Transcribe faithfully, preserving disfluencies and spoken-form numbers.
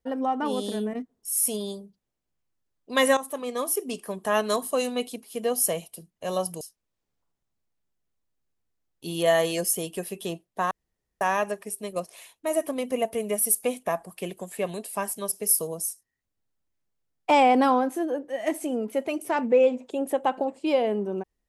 do lado da outra, Sim, né? sim. Mas elas também não se bicam, tá? Não foi uma equipe que deu certo, elas duas. E aí eu sei que eu fiquei passada com esse negócio. Mas é também pra ele aprender a se espertar, porque ele confia muito fácil nas pessoas. É, não, antes, assim, você tem que saber de quem que você tá confiando, né?